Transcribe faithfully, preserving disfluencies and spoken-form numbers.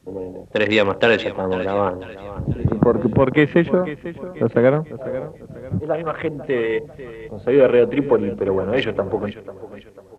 Tres días más tarde ya estábamos grabando. ¿Por, ¿Por qué sello? ¿Lo sacaron? ¿Lo sacaron? Es la misma gente con salido de Radio Trípoli, pero bueno, ellos tampoco, ellos tampoco, ellos tampoco.